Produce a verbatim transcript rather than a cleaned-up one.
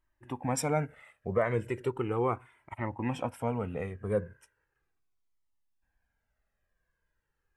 تيك توك مثلا، وبعمل تيك توك اللي هو احنا ما كناش اطفال ولا ايه بجد.